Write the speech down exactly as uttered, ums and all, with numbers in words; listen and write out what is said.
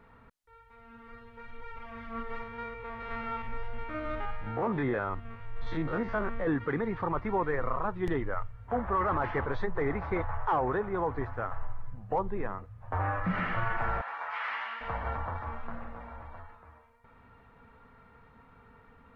Bon dia. Sintonizan el primer informativo de Radio Lleida, un programa que presenta y dirige Aurelio Bautista. Bon dia.